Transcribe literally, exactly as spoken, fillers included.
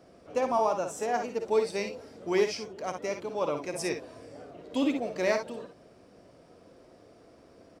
até Mauá da Serra e depois vem o eixo até Camorão. Quer dizer, tudo em concreto,